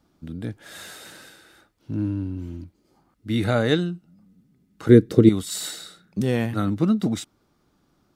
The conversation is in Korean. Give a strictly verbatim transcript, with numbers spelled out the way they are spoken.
근데 음, 미하엘 프레토리우스라는 예. 분은 누구십니까?